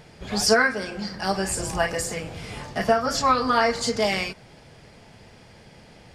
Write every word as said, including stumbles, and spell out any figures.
Preserving Elvis's legacy. If Elvis were alive today,